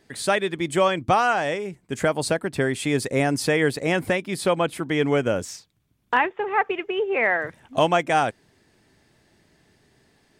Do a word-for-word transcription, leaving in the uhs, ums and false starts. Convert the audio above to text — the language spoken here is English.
Excited to be joined by the travel secretary. She is Ann Sayers. Ann, thank you so much for being with us. I'm so happy to be here. Oh, my God.